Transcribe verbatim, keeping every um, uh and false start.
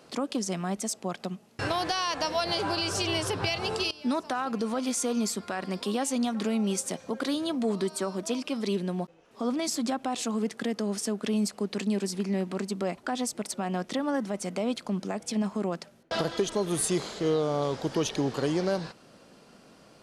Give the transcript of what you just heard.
років займається спортом. Ну да, доволі були сильні суперники. Ну так, доволі сильні суперники. Я зайняв друге місце. В Україні був до цього, тільки в Рівному. Головний суддя першого відкритого всеукраїнського турніру з вільної боротьби. Каже, спортсмени отримали двадцять дев'ять комплектів нагород. Практично з усіх куточків України.